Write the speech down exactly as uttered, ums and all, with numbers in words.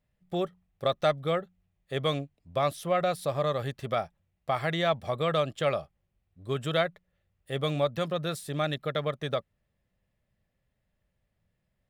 ପୁର, ପ୍ରତାପଗଡ଼ ଏବଂ ବାଂଶୱାଡା ସହର ରହିଥିବା ପାହାଡ଼ିଆ ଭଗଡ ଅଞ୍ଚଳ ଗୁଜରାଟ ଏବଂ ମଧ୍ୟପ୍ରଦେଶ ସୀମା ନିକଟବର୍ତ୍ତୀ ଦକ୍ଷିଣ